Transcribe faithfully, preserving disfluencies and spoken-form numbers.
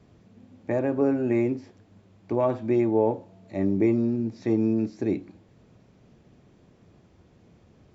Pebble Lanes Tuas Bay Walk and Ban San Street